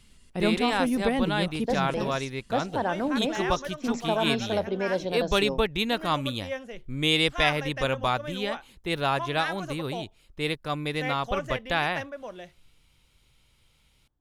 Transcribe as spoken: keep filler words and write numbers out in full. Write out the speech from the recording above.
तेरे आसेआ बनाई दी चारदोआरी दी कंध इक बक्खी झुकी गेदी ऐ। एह् बड़ी बड्डी नाकामी ऐ। मेरे पैहे दी बर्बादी ऐ ते राजड़ा होंदे होई तेरे कम्मै दे नांऽ पर बट्टा ऐ।